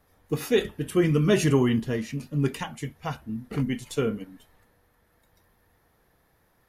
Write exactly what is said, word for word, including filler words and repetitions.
The fit between the measured orientation and the captured pattern can be determined.